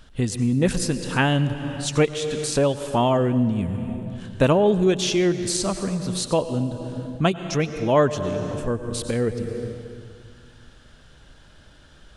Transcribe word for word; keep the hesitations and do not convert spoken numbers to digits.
His munificent hand stretched itself far and near, that all who had shared the sufferings of Scotland might drink largely of her prosperity.